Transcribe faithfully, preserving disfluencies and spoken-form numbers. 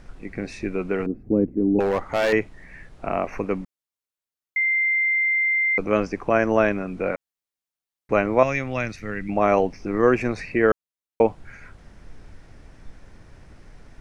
You can see that there is a slightly lower high uh, for the advanced decline line and the decline volume lines, very mild divergence here.